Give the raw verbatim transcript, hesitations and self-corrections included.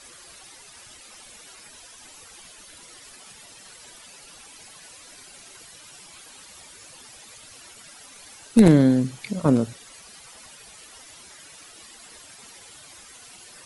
Hmm, anladım.